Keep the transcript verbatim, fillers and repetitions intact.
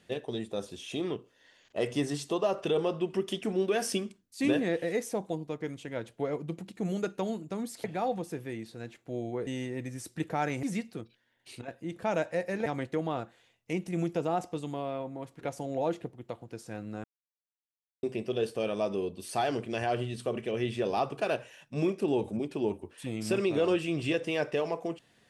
né, quando a gente tá assistindo, é que existe toda a trama do porquê que o mundo é assim, Sim, né? é- é- esse é o ponto que eu tô querendo chegar. Tipo, é do porquê que o mundo é tão, tão legal você ver isso, né? Tipo, e eles explicarem requisito, né? E, cara, é, é legal, mas tem uma, entre muitas aspas, uma, uma explicação lógica pro que tá acontecendo, né? Tem toda a história lá do, do Simon, que na real a gente descobre que é o Rei Gelado. Cara, muito louco, muito louco. Sim, Se eu não me muito engano, legal. hoje em dia tem até uma continuação.